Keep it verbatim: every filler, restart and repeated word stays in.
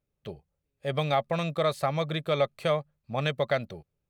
ଏବଂ ଆପଣଙ୍କର ସାମଗ୍ରିକ ଲକ୍ଷ୍ୟ ମନେ ପକାନ୍ତୁ ।